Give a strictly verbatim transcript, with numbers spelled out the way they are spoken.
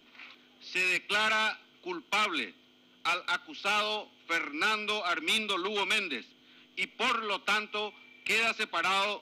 Se declara culpable al acusado Fernando Armindo Lugo Méndez y por lo tanto queda separado